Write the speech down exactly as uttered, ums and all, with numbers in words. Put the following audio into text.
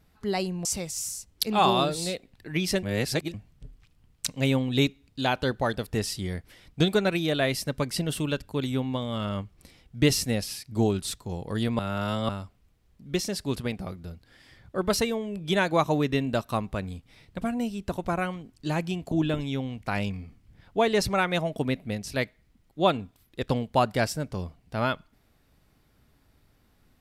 apply mo in oh, goals? Ng- recent, ngayong late, latter part of this year, doon ko na-realize na pag sinusulat ko yung mga business goals ko or yung mga business goals ba yung tawag doon? Or basta yung ginagawa ko within the company, na parang nakikita ko parang laging kulang yung time. While yes, marami akong commitments. Like, one, itong podcast na to. Tama?